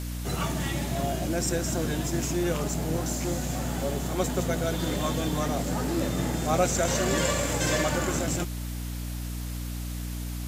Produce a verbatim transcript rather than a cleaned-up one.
NSS और NCC और sports और समस्त प्रकार के विभागों द्वारा भारत शासन और मध्य प्रदेश शासन